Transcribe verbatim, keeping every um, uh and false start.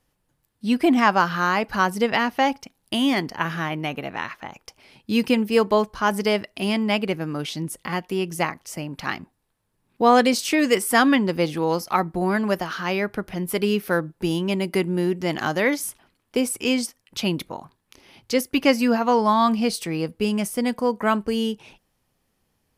You can have a high positive affect and a high negative affect. You can feel both positive and negative emotions at the exact same time. While it is true that some individuals are born with a higher propensity for being in a good mood than others, this is changeable. Just because you have a long history of being a cynical, grumpy,